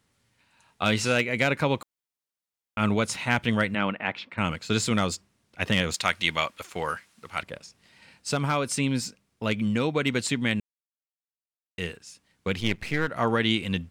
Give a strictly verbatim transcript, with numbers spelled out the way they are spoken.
Uh, he said, I, I got a couple of on what's happening right now in Action Comics. So this is when I was, I think I was talking to you about before the podcast. Somehow it seems like nobody but Superman is, but he appeared already in a